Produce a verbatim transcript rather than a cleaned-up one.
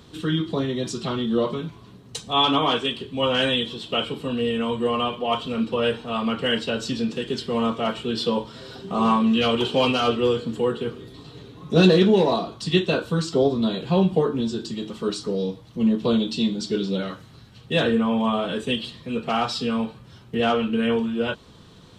For you playing against the town you grew up in? Uh, no, I think more than anything it's just special for me, you know, growing up, watching them play. Uh, my parents had season tickets growing up, actually, so, um, you know, just one that I was really looking forward to. And then Abel, uh, to get that first goal tonight, how important is it to get the first goal when you're playing a team as good as they are? Yeah, you know, uh, I think in the past, you know, we haven't been able to do that.